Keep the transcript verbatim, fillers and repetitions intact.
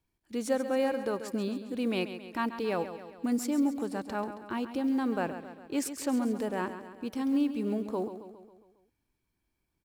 reservoir डग्सनि remake कांटेआव मोनसे मुंख'जाथाव item number इश्क समुंदरआ बिथांनि बिमुंखौ